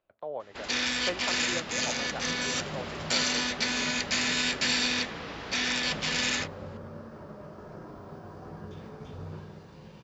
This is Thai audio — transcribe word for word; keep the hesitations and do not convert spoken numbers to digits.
โต้เนี่ยเป็นคำเตือนที่ออกมาจากที่โต้